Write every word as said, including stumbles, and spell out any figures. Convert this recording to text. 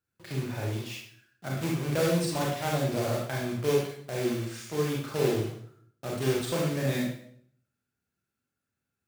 booking page, and people can go into my calendar and book a free call. I'll do a twenty minute